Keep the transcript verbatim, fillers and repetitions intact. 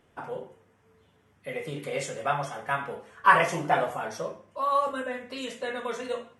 Es decir, que eso de vamos al campo ha resultado falso. ¡Oh, me mentiste, no hemos ido!